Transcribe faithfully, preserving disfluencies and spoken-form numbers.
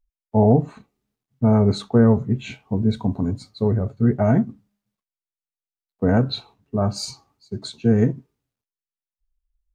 of uh, the square of each of these components. So we have three i squared plus six j